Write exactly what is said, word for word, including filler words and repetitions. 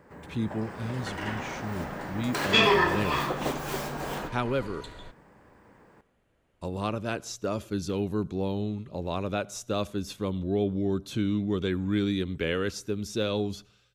people as we should. We are there. However, a lot of that stuff is overblown. A lot of that stuff is from World War Two, where they really embarrassed themselves